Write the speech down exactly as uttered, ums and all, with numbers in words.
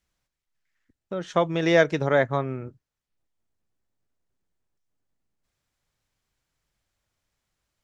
তো সব মিলিয়ে আর কি ধরো এখন।